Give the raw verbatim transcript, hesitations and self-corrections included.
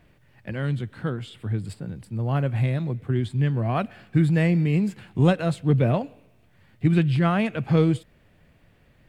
and earns a curse for his descendants. And the line of Ham would produce Nimrod, whose name means, let us rebel. He was a giant opposed